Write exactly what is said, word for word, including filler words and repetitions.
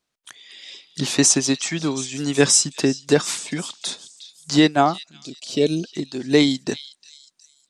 Il fait ses études aux universités d'Erfurt, d'Iéna, de Kiel et de Leyde.